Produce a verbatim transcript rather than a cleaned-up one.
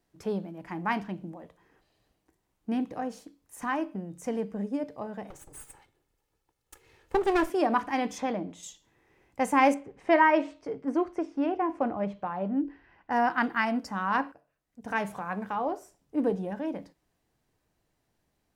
Tee, wenn ihr keinen Wein trinken wollt. Nehmt euch Zeiten, zelebriert eure Essenszeiten. Punkt Nummer vier, macht eine Challenge. Das heißt, vielleicht sucht sich jeder von euch beiden äh, an einem Tag drei Fragen raus, über die ihr redet.